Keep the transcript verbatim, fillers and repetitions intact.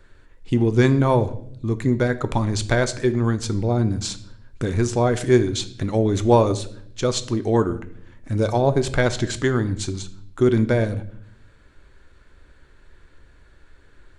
He will then know, looking back upon his past ignorance and blindness, that his life is, and always was, justly ordered, and that all his past experiences, good and bad,